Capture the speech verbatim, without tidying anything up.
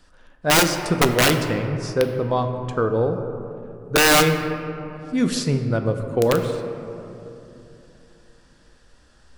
As to the writing, said the Mock Turtle, they, you've seen them, of course.